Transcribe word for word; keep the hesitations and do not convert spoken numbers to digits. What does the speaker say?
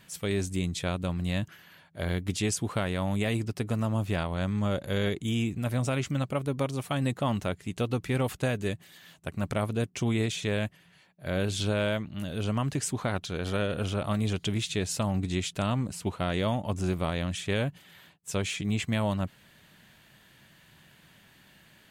swoje zdjęcia do mnie, gdzie słuchają. Ja ich do tego namawiałem i nawiązaliśmy naprawdę bardzo fajny kontakt i to dopiero wtedy tak naprawdę czuję się, że, że mam tych słuchaczy, że, że oni rzeczywiście są gdzieś tam, słuchają, odzywają się, coś nieśmiało na